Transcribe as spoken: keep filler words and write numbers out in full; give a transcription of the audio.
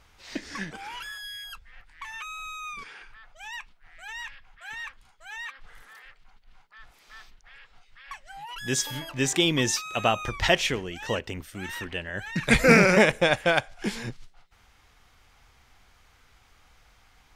This this game is about perpetually collecting food for dinner.